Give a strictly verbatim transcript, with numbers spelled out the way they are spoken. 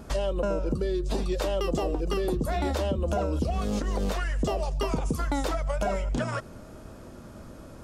Animal, it may be an animal, it may be an animal. One, two, three, four, five, six, seven, eight, nine.